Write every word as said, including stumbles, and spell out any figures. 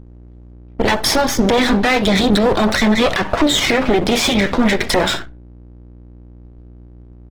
L'absence d'airbag rideau entraînerait à coup sûr le décès du conducteur.